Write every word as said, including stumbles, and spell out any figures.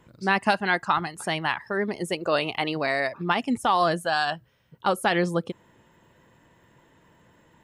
Matt Cuff in our comments saying that Herm isn't going anywhere. Mike and Saul, as uh, outsiders looking